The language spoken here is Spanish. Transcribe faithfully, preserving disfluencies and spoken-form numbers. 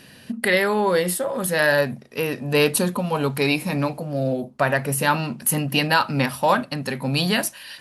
Creo eso, o sea, eh, de hecho es como lo que dije, ¿no? Como para que sea, se entienda mejor, entre comillas.